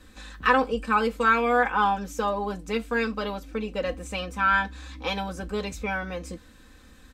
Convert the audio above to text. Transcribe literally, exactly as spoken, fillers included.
I don't eat cauliflower, um, so it was different, but it was pretty good at the same time, and it was a good experiment to